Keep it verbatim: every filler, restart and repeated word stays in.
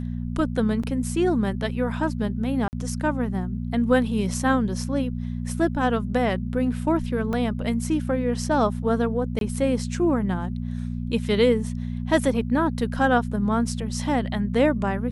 Put them in concealment that your husband may not discover them. And when he is sound asleep, slip out of bed, bring forth your lamp, and see for yourself whether what they say is true or not. If it is, hesitate not to cut off the monster's head and thereby